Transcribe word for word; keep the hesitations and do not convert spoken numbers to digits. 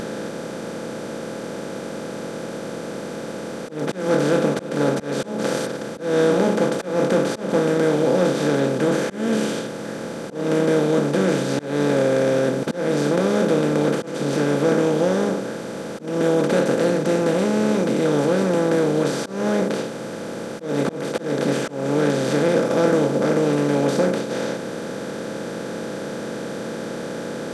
Je vois déjà ton profil intéressant. Euh, moi, pour te faire un top cinq, en numéro un, je dirais Dofus. En numéro deux, je dirais euh, Darizod. En numéro trois, je dirais Valorant. Numéro quatre, Elden Ring. Et en vrai, numéro cinq, elle est compliquée la question. Ouais, je dirais Halo. Halo en numéro cinq.